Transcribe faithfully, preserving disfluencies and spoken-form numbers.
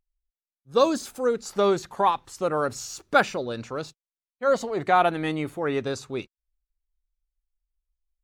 those fruits, those crops that are of special interest, here's what we've got on the menu for you this week.